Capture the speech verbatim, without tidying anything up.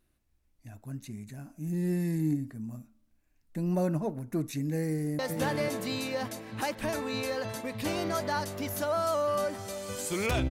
呀，管姐姐，咦，咁么，等猫呢，我都进嘞。So let